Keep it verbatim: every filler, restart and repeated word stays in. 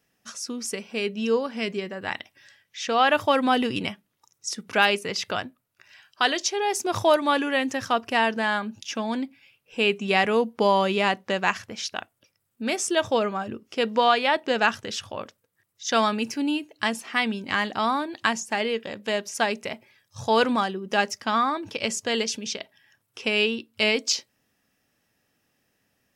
خصوص هدیه و هدیه دادنه. شعار خرمالو اینه: سورپرایزش کن. حالا چرا اسم خرمالو رو انتخاب کردم؟ چون هدیه رو باید به وقتش داد. مثل خرمالو که باید به وقتش خورد. شما میتونید از همین الان از طریق وبسایت خرمالو دات کام که اسپلش میشه K H